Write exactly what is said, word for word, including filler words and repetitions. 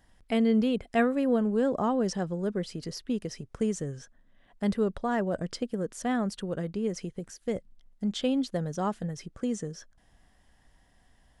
And indeed, everyone will always have the liberty to speak as he pleases, and to apply what articulate sounds to what ideas he thinks fit, and change them as often as he pleases.